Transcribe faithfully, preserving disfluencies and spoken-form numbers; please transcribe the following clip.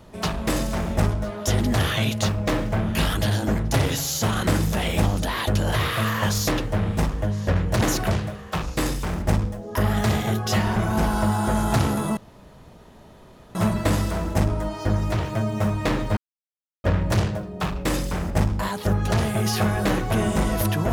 Tonight, content is unveiled at last. And terror. At the place where the gift was.